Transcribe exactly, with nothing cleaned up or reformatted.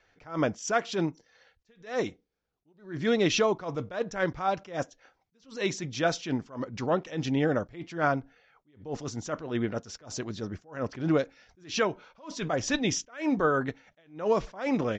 comment section. Today, we'll be reviewing a show called The Bedtime Podcast. This was a suggestion from Drunk Engineer in our Patreon. We have both listened separately. We have not discussed it with each other beforehand. Let's get into it. This is a show hosted by Sydney Steinberg and Noah Feindling.